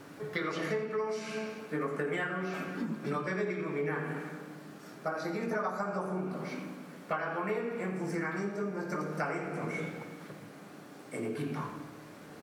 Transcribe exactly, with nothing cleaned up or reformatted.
que los ejemplos de los termianos nos deben iluminar para seguir trabajando juntos, para poner en funcionamiento nuestros talentos en equipo.